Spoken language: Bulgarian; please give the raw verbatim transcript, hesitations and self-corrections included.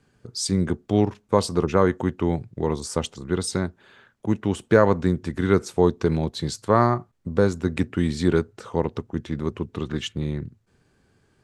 Сингапур. Това са държави, които, говоря за САЩ, разбира се, които успяват да интегрират своите малцинства, без да гетоизират хората, които идват от различни